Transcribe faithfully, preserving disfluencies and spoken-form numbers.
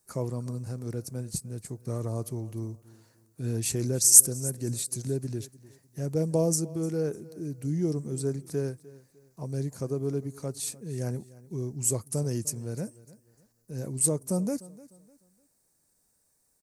kavramının hem öğretmen içinde çok daha rahat olduğu e, şeyler, sistemler geliştirilebilir. Ya ben bazı böyle e, duyuyorum, özellikle Amerika'da böyle birkaç e, yani e, uzaktan eğitim veren, e, uzaktan der